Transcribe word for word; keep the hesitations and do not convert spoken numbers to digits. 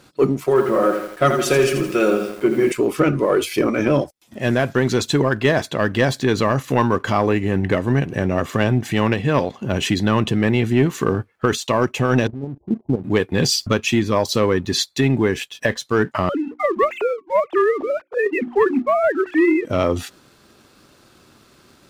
Looking forward to our conversation with a good mutual friend of ours, Fiona Hill. And that brings us to our guest. Our guest is our former colleague in government and our friend, Fiona Hill. Uh, she's known to many of you for her star turn as an impeachment witness, but she's also a distinguished expert on of